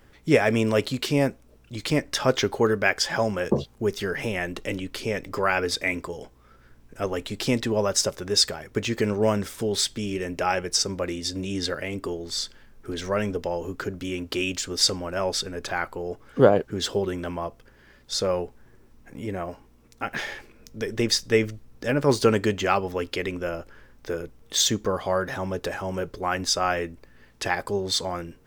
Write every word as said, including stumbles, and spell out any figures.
Yeah, I mean, like, you can't you can't touch a quarterback's helmet with your hand, and you can't grab his ankle. Uh, like, you can't do all that stuff to this guy, but you can run full speed and dive at somebody's knees or ankles who's running the ball, who could be engaged with someone else in a tackle, right? Who's holding them up. So, you know, I, they've they've the N F L's done a good job of, like, getting the the super hard helmet to helmet blindside tackles on